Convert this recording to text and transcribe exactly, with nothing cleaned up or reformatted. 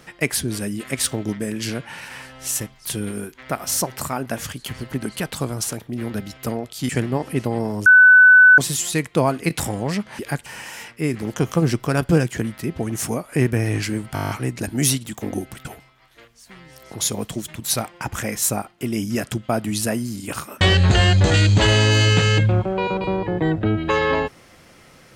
ex-Zaïre, ex-Congo belge, cette euh, centrale d'Afrique peuplée de quatre-vingt-cinq millions d'habitants qui actuellement est dans un processus électoral étrange. Et donc, comme je colle un peu à l'actualité pour une fois, eh ben, je vais vous parler de la musique du Congo plutôt. On se retrouve tout ça après ça et les Yatupa du Zaïre.